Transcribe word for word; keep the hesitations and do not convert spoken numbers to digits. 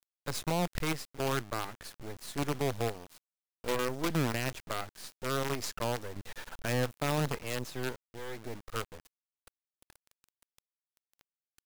A small pasteboard box with suitable holes, or a wooden matchbox thoroughly scalded, I have found to answer a very good purpose.